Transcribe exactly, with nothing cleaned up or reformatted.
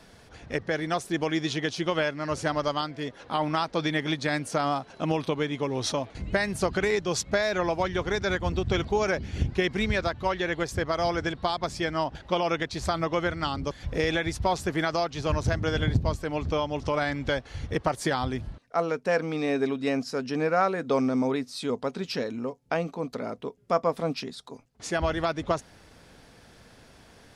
E per i nostri politici che ci governano siamo davanti a un atto di negligenza molto pericoloso. Penso, credo, spero, lo voglio credere con tutto il cuore che i primi ad accogliere queste parole del Papa siano coloro che ci stanno governando, e le risposte fino ad oggi sono sempre delle risposte molto, molto lente e parziali. Al termine dell'udienza generale, Don Maurizio Patriciello ha incontrato Papa Francesco. Siamo arrivati qua